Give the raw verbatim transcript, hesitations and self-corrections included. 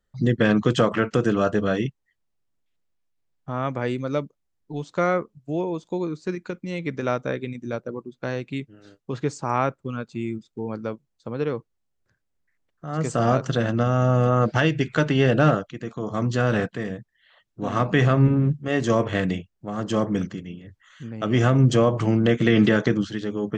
अपनी बहन को चॉकलेट तो दिलवा दे भाई। हाँ भाई, मतलब उसका, वो उसको उससे दिक्कत नहीं है कि दिलाता है कि नहीं दिलाता है, बट उसका है कि हम्म। उसके साथ होना चाहिए उसको, मतलब समझ रहे हो, हाँ, उसके साथ साथ। रहना। भाई दिक्कत ये है ना कि देखो हम जहाँ रहते हैं वहां हम्म। पे हम में जॉब है नहीं, वहां जॉब मिलती नहीं है। नहीं अभी है। हम जॉब ढूंढने के लिए इंडिया के दूसरी जगहों पे